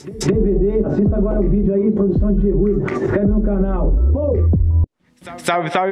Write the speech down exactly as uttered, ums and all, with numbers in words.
D V D, assista agora o vídeo aí, produção de Rui, se inscreve no canal. Pô! Salve, salve!